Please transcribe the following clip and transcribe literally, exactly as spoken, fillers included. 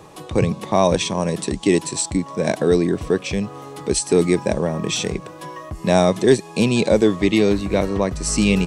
putting polish on it to get it to scoot to that earlier friction, but still give that rounded shape. Now, if there's any other videos you guys would like to see, any